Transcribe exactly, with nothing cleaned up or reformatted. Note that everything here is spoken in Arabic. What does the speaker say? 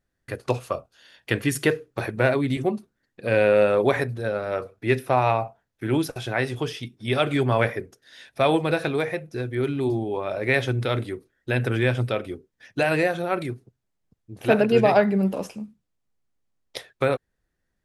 كانت تحفه. كان في سكيت بحبها قوي ليهم. آه واحد آه بيدفع فلوس عشان عايز يخش يارجيو مع واحد. فاول ما دخل واحد آه، بيقول له آه، جاي عشان تارجيو. لا انت مش جاي عشان تارجيو. لا انا جاي عشان ارجيو. لا فده انت مش بيبقى جاي. argument اصلا.